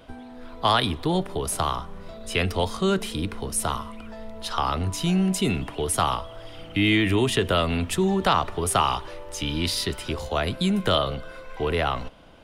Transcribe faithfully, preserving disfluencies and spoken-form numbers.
阿逸多菩萨、犍陀诃提菩萨、常精进菩萨与如是等诸大菩萨及释提桓因等无量